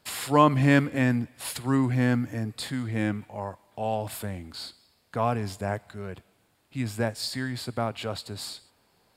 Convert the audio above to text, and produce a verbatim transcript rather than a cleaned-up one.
from him and through him and to him are all things. God is that good. He is that serious about justice.